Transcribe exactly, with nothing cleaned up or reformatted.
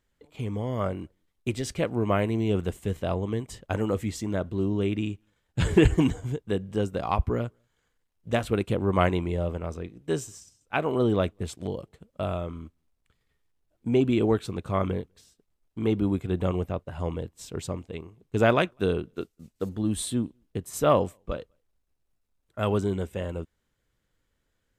came on, it just kept reminding me of The Fifth Element. I don't know if you've seen that blue lady that does the opera. That's what it kept reminding me of. And I was like, this, I don't really like this look. Um, maybe it works in the comics. Maybe we could have done without the helmets or something. Because I like the, the, the blue suit itself, but I wasn't a fan of